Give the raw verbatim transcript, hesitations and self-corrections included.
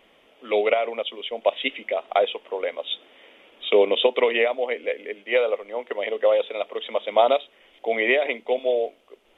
lograr una solución pacífica a esos problemas. So, nosotros llegamos el, el, el día de la reunión, que imagino que vaya a ser en las próximas semanas, con ideas en cómo